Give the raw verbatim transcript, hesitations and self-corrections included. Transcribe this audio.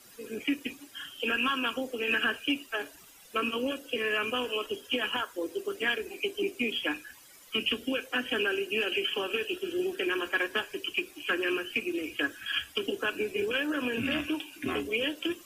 sisi kuna mama huku nina hakika mama wote ambao mtasikia hapo tuko tayari kukitisha tuchukue personally juu ya vifua vyetu tuzunguke na makaratasi tukikusanya masignature tukukabidhi wewe mwenzetu ndugu yetu